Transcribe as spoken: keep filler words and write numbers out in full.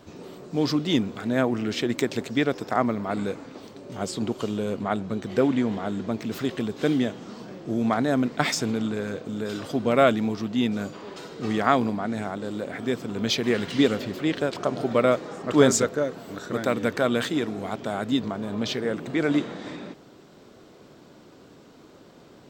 موجودين معناها، والشركات الكبيرة تتعامل مع مع الصندوق مع البنك الدولي ومع البنك الافريقي للتنمية، ومعناها من احسن الخبراء اللي موجودين ويعاونوا معناها على احداث المشاريع الكبيره في افريقيا. تلقى خبراء توانسه، مطار دكار الاخير، وحتى عديد معناها المشاريع الكبيره اللي